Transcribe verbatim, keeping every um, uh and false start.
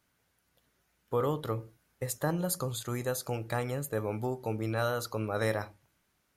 Por otro, están las construidas con cañas de bambú combinadas con madera.